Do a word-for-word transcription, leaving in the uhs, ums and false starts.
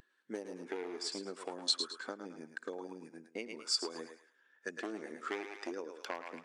Men in various uniforms were coming and going in an aimless way, and doing a great deal of talking.